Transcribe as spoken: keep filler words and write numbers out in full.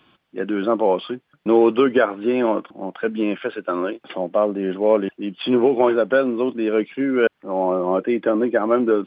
il y a deux ans passés. Nos deux gardiens ont, ont très bien fait cette année. Si on parle des joueurs, les, les petits nouveaux qu'on les appelle, nous autres, les recrues, euh, ont, ont été étonnés quand même de,